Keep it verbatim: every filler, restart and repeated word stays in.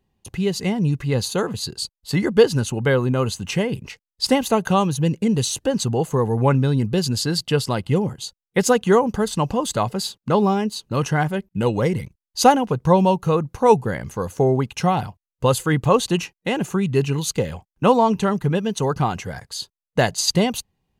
U P S and U P S services, so your business will barely notice the change. Stamps dot com has been indispensable for over one million businesses just like yours. It's like your own personal post office. No lines, no traffic, no waiting. Sign up with promo code PROGRAM for a four-week trial, plus free postage and a free digital scale. No long-term commitments or contracts. That's Stamps.